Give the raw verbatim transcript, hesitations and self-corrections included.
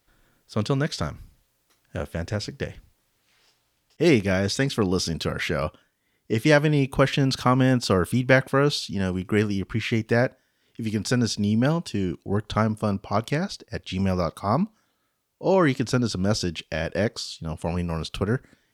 So until next time, have a fantastic day. Hey guys, thanks for listening to our show. If you have any questions, comments, or feedback for us, you know, we greatly appreciate that. If you can send us an email to worktimefunpodcast at gmail dot com, or you can send us a message at X, you know, formerly known as Twitter,